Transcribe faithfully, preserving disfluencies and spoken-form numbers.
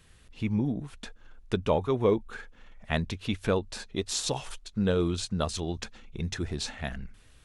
He moved, the dog awoke, and Dickie felt its soft nose nuzzled into his hand.